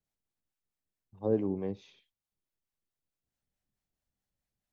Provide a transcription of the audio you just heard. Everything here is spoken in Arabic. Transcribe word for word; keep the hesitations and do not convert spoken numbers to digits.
حلو ماشي.